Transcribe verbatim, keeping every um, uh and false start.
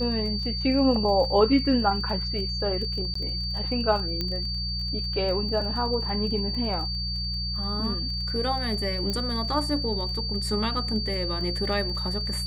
그러면 이제 지금은 뭐 어디든 난 갈 수 있어 이렇게 이제 자신감이 있는 있게 운전을 하고 다니기는 해요. 아, 음. 그러면 이제 운전면허 따시고 막 조금 주말 같은 때 많이 드라이브 가셨겠어요?